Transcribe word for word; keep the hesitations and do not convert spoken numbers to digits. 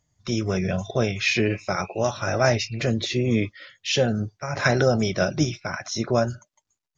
地委员会是法国海外行政区域圣巴泰勒米的立法机关。